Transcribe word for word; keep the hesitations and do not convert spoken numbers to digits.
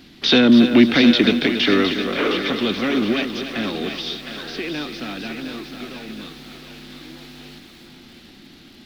Um, we painted a picture of a couple of very wet elves sitting outside. I don't know.